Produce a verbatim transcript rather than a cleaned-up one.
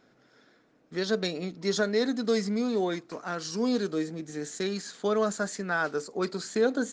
Veja bem, de janeiro de dois mil e oito a junho de dois mil e dezesseis foram assassinadas oitocentas